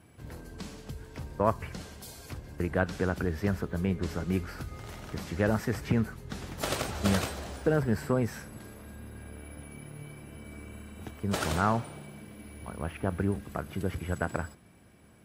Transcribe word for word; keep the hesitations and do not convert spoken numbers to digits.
Top. Obrigado pela presença também dos amigos que estiveram assistindo minhas transmissões aqui no canal. Eu acho que abriu a partida, acho que já dá pra